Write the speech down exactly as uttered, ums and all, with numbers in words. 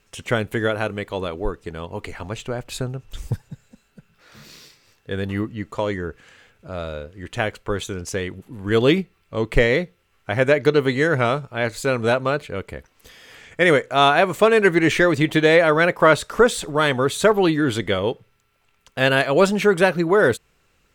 to try and figure out how to make all that work, you know. Okay, how much do I have to send them? And then you you call your uh, your tax person and say, really? Okay. I had that good of a year, huh? I have to send them that much? Okay. Anyway, uh, I have a fun interview to share with you today. I ran across Chris Reimer several years ago, and I, I wasn't sure exactly where.